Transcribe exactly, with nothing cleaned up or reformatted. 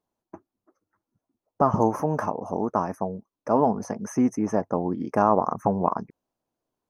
八號風球好大風，九龍城獅子石道依家橫風橫雨